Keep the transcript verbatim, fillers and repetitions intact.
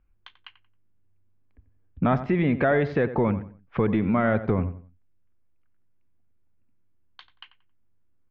Na Stephen carry second for the marathon.